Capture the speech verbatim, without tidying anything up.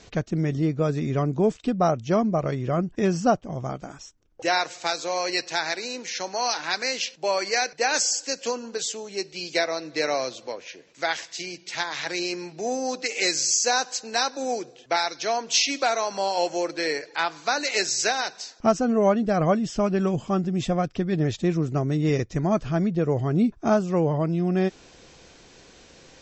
شرکت ملی گاز ایران گفت که برجام برای ایران عزت آورده است. در فضای تحریم شما همش باید دستتون به سوی دیگران دراز باشه. وقتی تحریم بود عزت نبود. برجام چی برا ما آورده؟ اول عزت. حسن روحانی در حالی ساده لوح خوانده می شود که به نوشته روزنامه اعتماد حمید روحانی از روحانیون